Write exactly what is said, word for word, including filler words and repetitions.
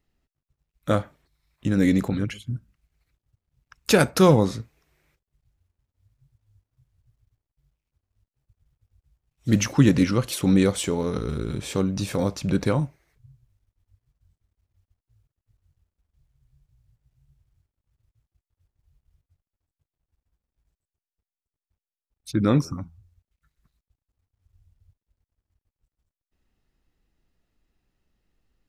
Ah, il en a gagné combien, tu sais? quatorze! Mais du coup, il y a des joueurs qui sont meilleurs sur, euh, sur les différents types de terrain. C'est dingue ça.